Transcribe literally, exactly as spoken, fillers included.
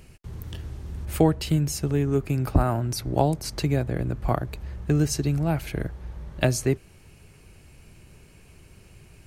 Fourteen silly-looking clowns waltzed together in the park, eliciting laughter as they